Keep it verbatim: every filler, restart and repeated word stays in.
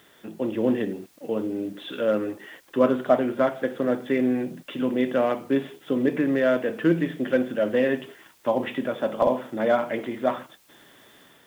Union hin. Und ähm, du hattest gerade gesagt, sechshundertzehn Kilometer bis zum Mittelmeer, der tödlichsten Grenze der Welt. Warum steht das da drauf? Naja, eigentlich sagt